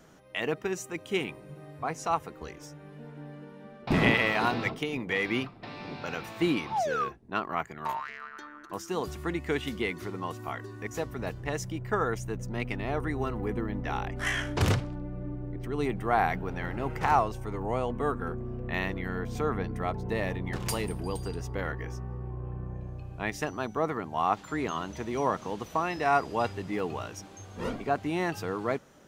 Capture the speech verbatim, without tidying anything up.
Oedipus the King by Sophocles. Hey, I'm the king, baby. But of Thebes, uh, not rock and roll. Well, still, it's a pretty cushy gig for the most part, except for that pesky curse that's making everyone wither and die. It's really a drag when there are no cows for the royal burger and your servant drops dead in your plate of wilted asparagus. I sent my brother-in-law, Creon, to the oracle to find out what the deal was. He got the answer right